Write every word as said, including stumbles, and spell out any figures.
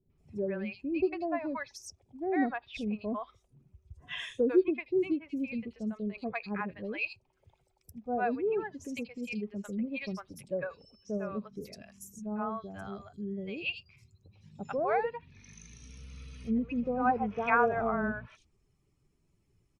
really, being bitten by a horse, very much painful. So he could sink his teeth into something quite adamantly. But when he wants to sink his teeth into something, he just wants to go. So let's do this. Valdel Lake. Upward. And we can go ahead and gather our